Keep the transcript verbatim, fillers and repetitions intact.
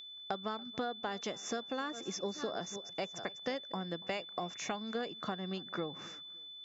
A bumper budget surplus is also expected on the back of stronger economic growth.